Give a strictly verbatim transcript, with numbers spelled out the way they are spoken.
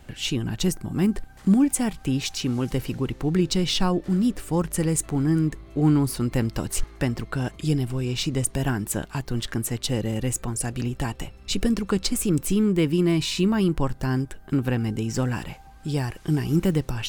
Și în acest moment, mulți artiști și multe figuri publice și-au unit forțele spunând "Unu suntem toți", pentru că e nevoie și de speranță atunci când se cere responsabilitate și pentru că ce simțim devine și mai important în vreme de izolare. Iar înainte de Paște,